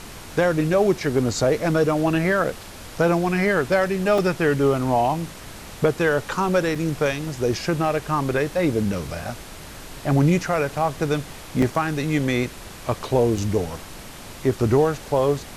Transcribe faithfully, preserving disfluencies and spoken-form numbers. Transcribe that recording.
They already know what you're going to say, and they don't want to hear it. They don't want to hear it. They already know that they're doing wrong, but they're accommodating things they should not accommodate. They even know that. And when you try to talk to them, you find that you meet a closed door. If the door is closed,